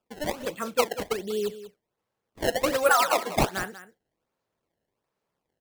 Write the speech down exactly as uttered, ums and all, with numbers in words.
ก็ได้เห็นทำตัวปกติดีแต่ไม่รู้เราเอาไปแบบนั้น